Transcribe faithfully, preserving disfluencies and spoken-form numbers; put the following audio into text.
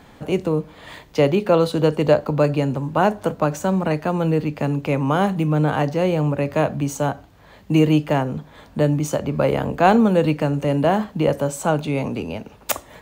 itu. Jadi kalau sudah tidak kebagian tempat, terpaksa mereka mendirikan kemah di mana aja yang mereka bisa dirikan. Dan bisa dibayangkan mendirikan tenda di atas salju yang dingin.